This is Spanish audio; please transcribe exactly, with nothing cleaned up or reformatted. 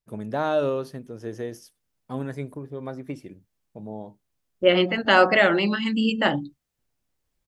recomendados, entonces es aún así incluso más difícil. Como, ¿Y has intentado crear una imagen digital?